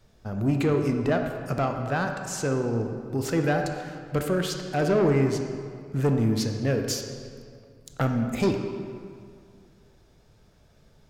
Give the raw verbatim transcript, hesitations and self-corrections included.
Um, we go in depth about that, so we'll save that. But first, as always, the news and notes. Um, hey,